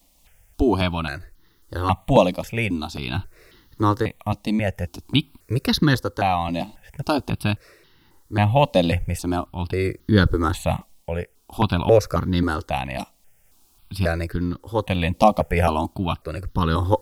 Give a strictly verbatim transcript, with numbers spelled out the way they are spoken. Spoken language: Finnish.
puuhevonen ja se on puolikas linna siinä. Me oltiin, oltiin miettiä, että mikäs meistä tää on, ja sitten me tajuttiin, että se meidän hotelli, missä me oltiin yöpymässä, oli Hotel Oscar nimeltään, ja siellä niin kuin hotellin takapihalla on kuvattu niin kuin paljon ho-